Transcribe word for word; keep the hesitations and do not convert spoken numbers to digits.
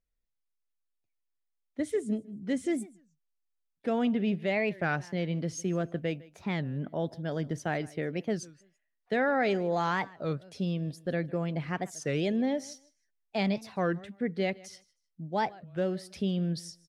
This is this is going to be very fascinating to see what the Big Ten ultimately decides here, because there are a lot of teams that are going to have a say in this, and it's hard to predict what those teams